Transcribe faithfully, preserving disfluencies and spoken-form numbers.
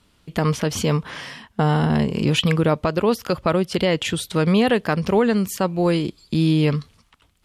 там совсем, я уж не говорю о подростках, порой теряют чувство меры, контроля над собой, и